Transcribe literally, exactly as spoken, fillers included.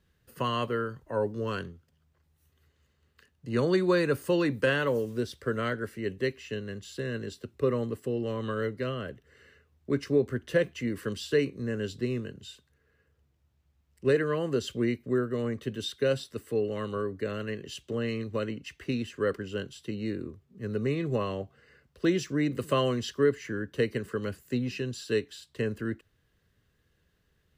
the Father are one. The only way to fully battle this pornography addiction and sin is to put on the full armor of God, which will protect you from Satan and his demons. Later on this week, we're going to discuss the full armor of God and explain what each piece represents to you. In the meanwhile, please read the following scripture taken from Ephesians six, ten through twelve.